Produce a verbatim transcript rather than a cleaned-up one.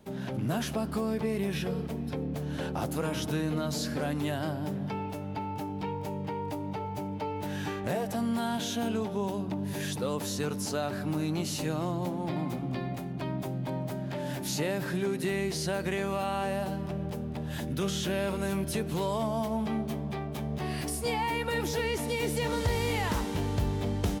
наш покой бережет, от вражды нас храня. Это наша любовь, что в сердцах мы несем, всех людей согревая душевным теплом. С ней мы в жизни земные